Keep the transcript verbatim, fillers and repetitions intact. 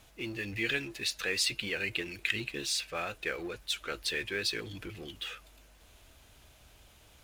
In den Wirren des Dreißigjährigen Krieges war der Ort sogar zeitweise unbewohnt.